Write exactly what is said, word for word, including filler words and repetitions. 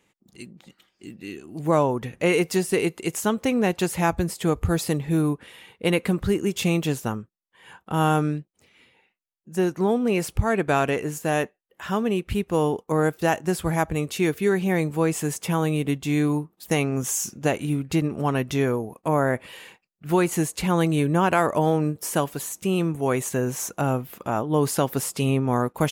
road. It just, it, it's something that just happens to a person who, and it completely changes them. Um, the loneliest part about it is that how many people, or if that this were happening to you, if you were hearing voices telling you to do things that you didn't want to do, or voices telling you, not our own self-esteem voices of uh, low self-esteem or question